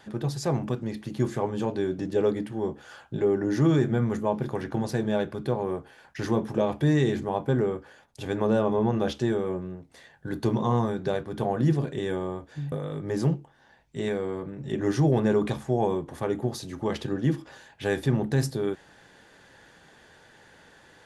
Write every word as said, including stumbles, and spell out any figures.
Potter, c'est ça, mon pote m'expliquait au fur et à mesure de- des dialogues et tout, euh, le, le jeu. Et même, moi, je me rappelle quand j'ai commencé à aimer Harry Potter, euh, je jouais à Poudlard R P et je me rappelle, euh, j'avais demandé à ma maman de m'acheter euh, le tome un d'Harry Potter en livre et euh, euh, maison. Et, euh, et le jour où on est allé au Carrefour euh, pour faire les courses et du coup acheter le livre, j'avais fait mon test. euh,